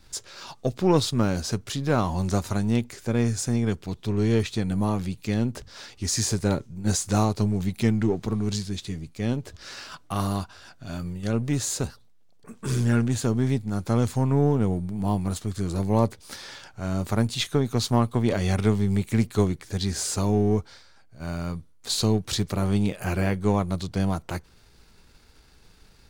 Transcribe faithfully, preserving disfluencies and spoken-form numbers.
O půl osmé se přidá Honza Franěk, který se někde potuluje, ještě nemá víkend, jestli se teda dnes dá tomu víkendu opravdu říct ještě víkend. A měl by se, měl by se objevit na telefonu, nebo mám respektive zavolat, Františkovi Kosmákovi a Jardovi Miklíkovi, kteří jsou, jsou připraveni reagovat na to téma tak,